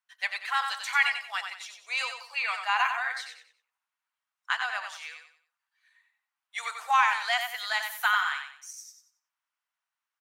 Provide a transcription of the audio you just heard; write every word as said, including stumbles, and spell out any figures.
there becomes a turning point that you real clear on, God, I heard you. I know that was you. You require less and less signs.